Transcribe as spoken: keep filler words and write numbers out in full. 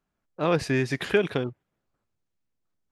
Ah ouais, c'est c'est cruel quand même.